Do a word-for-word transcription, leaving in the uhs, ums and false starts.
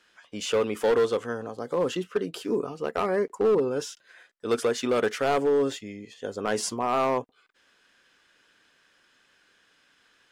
he showed me photos of her, and I was like, oh, she's pretty cute. I was like, all right, cool. Let's, it looks like she loves to travel. She, she has a nice smile.